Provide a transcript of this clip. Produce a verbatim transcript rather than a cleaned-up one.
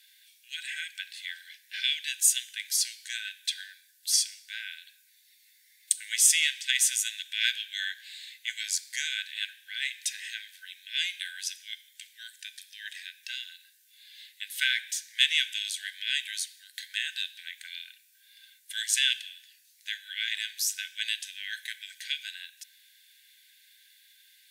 What happened here? How did something so good turn so bad? And we see in places in the Bible where it was good and right to have reminders of what the work that the Lord had done. In fact, many of those reminders were commanded by God. For example, there were items that went into the Ark of the Covenant